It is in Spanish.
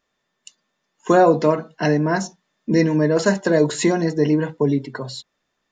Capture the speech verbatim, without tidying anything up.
Fue autor, además, de numerosas traducciones de libros políticos.